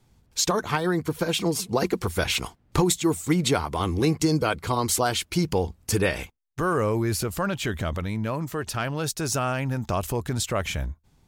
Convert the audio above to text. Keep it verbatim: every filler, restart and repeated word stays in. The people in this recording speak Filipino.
Start hiring professionals like a professional. Post your free job on linkedin dot com slash people today. Burrow is a furniture company known for timeless design and thoughtful construction.